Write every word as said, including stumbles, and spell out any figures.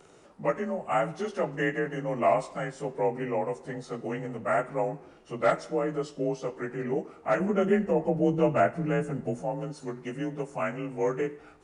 But you know, I've just updated, you know, last night, so probably a lot of things are going in the background. So that's why the scores are pretty low. I would again talk about the battery life and performance, would give you the final verdict